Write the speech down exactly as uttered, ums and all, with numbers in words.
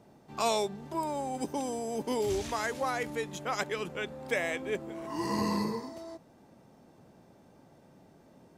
Oh, boo-hoo! My wife and child are dead.